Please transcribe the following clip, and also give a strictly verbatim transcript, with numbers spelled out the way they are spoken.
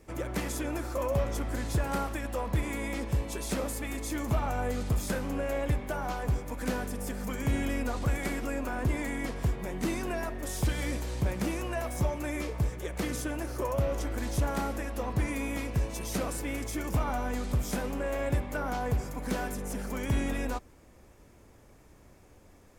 Я більше не хочу кричати тобі, що щось відчуваю, то вже не літай. Покляті ці хвилі набридли мені. Мені не пиши, мені не дзвони. Я більше не хочу кричати тобі, що щось відчуваю, то вже не літай. Покляті ці хвилі